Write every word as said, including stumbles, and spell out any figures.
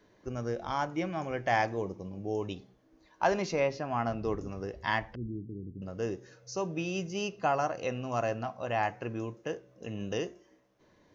കൊടുക്കുന്നത് ആദ്യം നമ്മൾ ടാഗ് കൊടുക്കുന്നു ബോഡി, അതിനുശേഷമാണ് എന്ത് കൊടുക്കുന്നത് ആട്രിബ്യൂട്ട് കൊടുക്കുന്നത്. സോ ബി ജി കളർ എന്ന് പറയുന്ന ഒരു ആട്രിബ്യൂട്ട് ഉണ്ട്.